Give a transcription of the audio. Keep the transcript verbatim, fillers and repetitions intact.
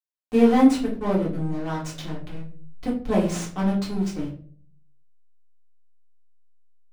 The events recorded in the last chapter took place on a Tuesday.